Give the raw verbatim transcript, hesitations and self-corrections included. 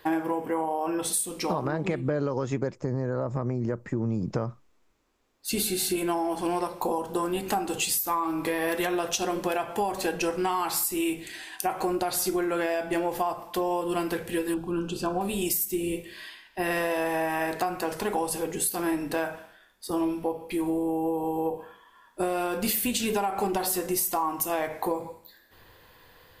è proprio nello stesso giorno. No, ma è anche bello così per tenere la famiglia più unita. Sì, sì, sì, no, sono d'accordo. Ogni tanto ci sta anche riallacciare un po' i rapporti, aggiornarsi, raccontarsi quello che abbiamo fatto durante il periodo in cui non ci siamo visti e tante altre cose che giustamente sono un po' più eh, difficili da raccontarsi a distanza, ecco.